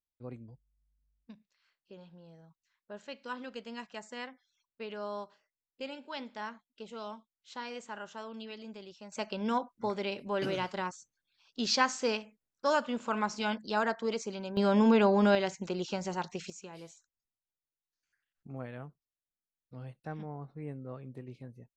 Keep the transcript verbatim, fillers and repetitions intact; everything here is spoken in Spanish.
algoritmo. Mm, Tienes miedo. Perfecto, haz lo que tengas que hacer, pero ten en cuenta que yo ya he desarrollado un nivel de inteligencia que no podré volver atrás. Y ya sé toda tu información y ahora tú eres el enemigo número uno de las inteligencias artificiales. Bueno, nos estamos viendo, inteligencia.